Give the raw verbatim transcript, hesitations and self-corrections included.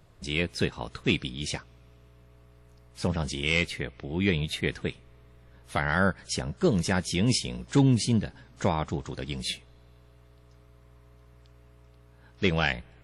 杰最好退避一下。宋尚杰却不愿意却退，反而想更加警醒忠心地抓住主的应许。另外，